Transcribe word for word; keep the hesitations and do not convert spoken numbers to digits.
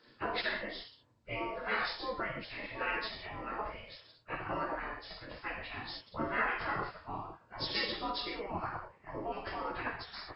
Upstairs, in the vast brain-state landscape in Northeast, and ornaments and fringes were very comfortable and suitable to you all in walking dance.